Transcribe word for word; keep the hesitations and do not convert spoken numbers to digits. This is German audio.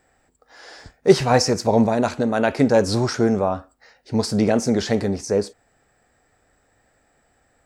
Ich weiß jetzt, warum Weihnachten in meiner Kindheit so schön war. Ich musste die ganzen Geschenke nicht selbst